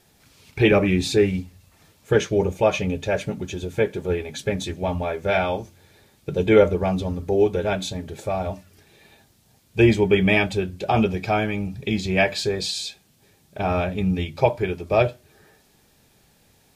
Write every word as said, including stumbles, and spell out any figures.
P W C freshwater flushing attachment, which is effectively an expensive one-way valve, but they do have the runs on the board. They don't seem to fail. These will be mounted under the coaming, easy access uh, in the cockpit of the boat.